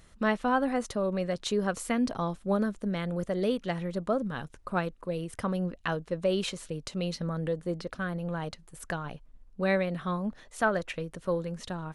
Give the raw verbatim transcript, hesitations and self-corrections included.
"My father has told me that you have sent off one of the men with a late letter to Budmouth," cried Grace, coming out vivaciously to meet him under the declining light of the sky, wherein hung, solitary, the folding star.